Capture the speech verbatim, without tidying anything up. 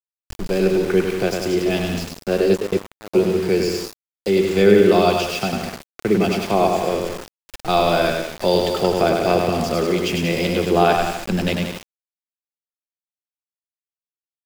available grid capacity, and that is a problem because a very large chunk, pretty much half of our old coal-fired power plants are reaching their end of life in the next